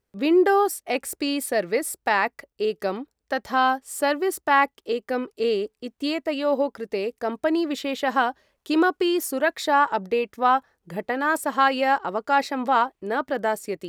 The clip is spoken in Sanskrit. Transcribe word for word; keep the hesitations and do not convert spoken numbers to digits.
Windows X P service pack एकं तथा सर्विस् प्याक् एकं ए इत्येतयोः कृते कम्पनीविशेषः किमपि सुरक्षा अपडेट् वा घटनासहाय अवकाशं वा न प्रदास्यति।